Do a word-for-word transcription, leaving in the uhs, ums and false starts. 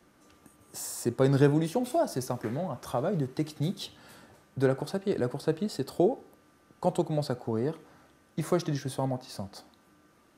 c'est pas une révolution en soi, c'est simplement un travail de technique de la course à pied. La course à pied, c'est trop. Quand on commence à courir, il faut acheter des chaussures amortissantes.